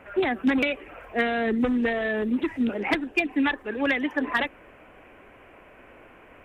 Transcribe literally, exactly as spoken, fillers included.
فيها ثمانية للاسم الحزب كان في المرتبة الأولى، لسه حركة